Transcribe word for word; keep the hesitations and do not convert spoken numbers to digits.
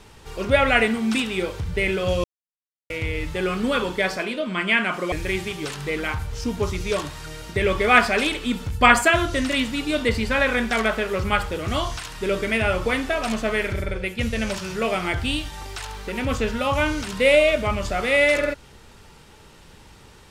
Os voy a hablar en un vídeo de lo, eh, de lo nuevo que ha salido. Mañana probablemente tendréis vídeo de la suposición de lo que va a salir. Y pasado tendréis vídeo de si sale rentable hacer los máster o no. De lo que me he dado cuenta. Vamos a ver de quién tenemos eslogan aquí. Tenemos eslogan de... Vamos a ver...